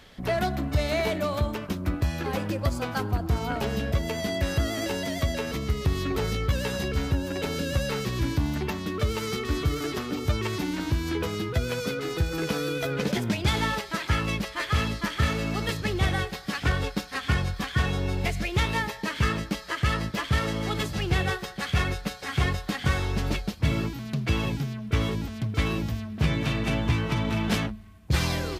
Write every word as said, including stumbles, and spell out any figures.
Pero tu pelo, ay, qué cosa tan fatal. Despeinada, jaja, jaja, jaja, vos despeinada, jaja, jaja, jaja, despeinada, jaja, jaja, jaja, vos despeinada, jaja, jaja, jaja.